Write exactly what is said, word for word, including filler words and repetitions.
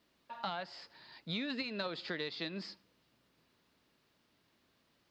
us using those traditions